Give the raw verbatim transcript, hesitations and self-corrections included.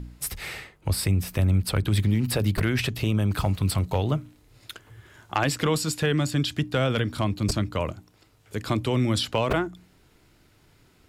Was sind denn im zwanzig neunzehn die grössten Themen im Kanton Sankt Gallen? Ein grosses Thema sind Spitäler im Kanton Sankt Gallen. Der Kanton muss sparen